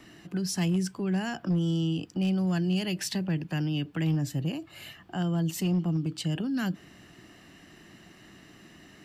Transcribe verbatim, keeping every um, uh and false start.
ఇప్పుడు సైజ్ కూడా మీ నేను వన్ ఇయర్ ఎక్స్ట్రా పెడతాను ఎప్పుడైనా సరే. వాళ్ళు సేమ్ పంపించారు. నాకు